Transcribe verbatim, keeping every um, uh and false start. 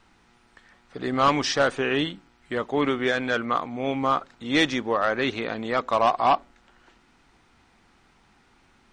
فالإمام الشافعي يقول بأن المأموم يجب عليه أن يقرأ